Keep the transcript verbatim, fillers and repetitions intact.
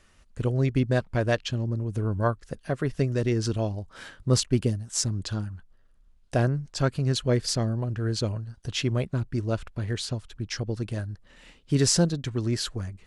could only be met by that gentleman with the remark that everything that is at all must begin at some time. Then, tucking his wife's arm under his own, that she might not be left by herself to be troubled again, he descended to release Wegg,